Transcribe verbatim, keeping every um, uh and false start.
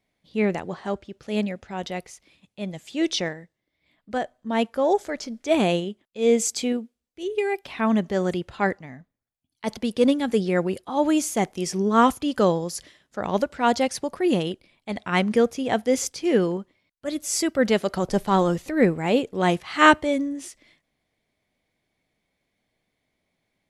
here that will help you plan your projects in the future. But my goal for today is to be your accountability partner. At the beginning of the year, we always set these lofty goals for all the projects we'll create, and I'm guilty of this too, but it's super difficult to follow through, right? Life happens.